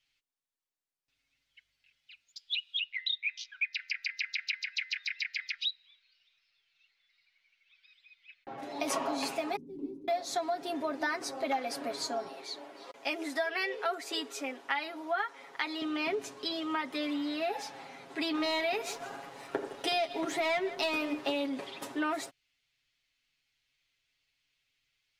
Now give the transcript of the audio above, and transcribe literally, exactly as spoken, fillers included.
Els ecosistemes terrestres són molt importants per a les persones. Ens donen oxigen, aigua, aliments i matèries primeres que usem en el nostre